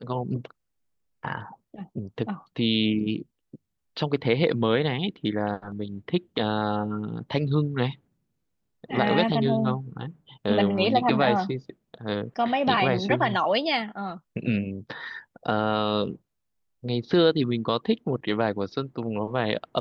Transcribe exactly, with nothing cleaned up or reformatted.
Không, à Dạ. ừ, thực Ờ. thì trong cái thế hệ mới này ấy, thì là mình thích ờ, Thanh Hưng này. Bạn có biết À, Thanh Thanh Hưng Hưng. không? Đấy. Ừ, Mình nghĩ là những cái Thanh bài ờ suy ờ, có mấy những cái bài bài suy rất là nổi nha. Ờ. ừ. Ờ, ngày xưa thì mình có thích một cái bài của Sơn Tùng, nó bài